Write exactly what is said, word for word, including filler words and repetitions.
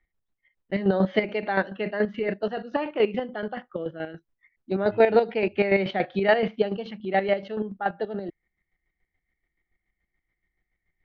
Eh, No sé qué tan, qué tan cierto. O sea, tú sabes que dicen tantas cosas. Yo me Mm. acuerdo que, que de Shakira decían que Shakira había hecho un pacto con el